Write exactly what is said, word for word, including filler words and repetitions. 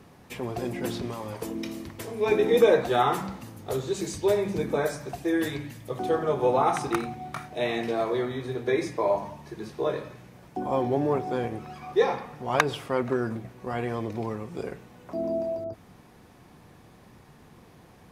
with interest in my life. I'm glad to hear that, John. I was just explaining to the class the theory of terminal velocity, and uh, we were using a baseball to display it. Um, one more thing. Yeah? Why is Fredberg writing on the board over there?